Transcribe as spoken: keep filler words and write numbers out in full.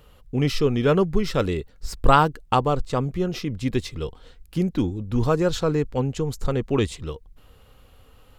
উনিশশো নিরানব্বই সালে স্প্রাগ আবার চ্যাম্পিয়নশিপ জিতেছিল, কিন্তু দুহাজার সালে পঞ্চম স্থানে পড়েছিল।